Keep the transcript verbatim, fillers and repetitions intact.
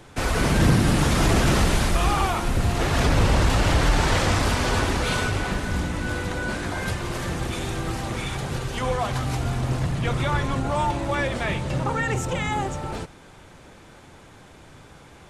You all right? You're going the wrong way, mate. I'm really scared.